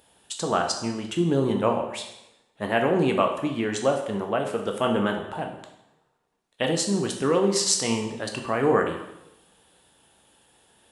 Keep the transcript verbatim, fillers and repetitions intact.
to last nearly two million dollars, and had only about three years left in the life of the fundamental patent. Edison was thoroughly sustained as to priority.